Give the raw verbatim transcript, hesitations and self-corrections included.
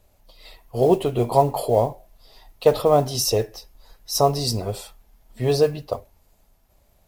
Route de Grande Croix, quatre-vingt-dix-sept, cent dix-neuf Vieux-Habitants